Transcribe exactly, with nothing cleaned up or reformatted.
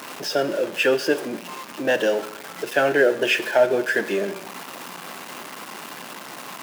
son of Joseph Medill, the founder of the Chicago Tribune.